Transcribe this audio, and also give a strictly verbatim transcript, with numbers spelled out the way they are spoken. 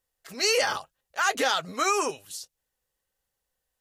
Me out. I got moves.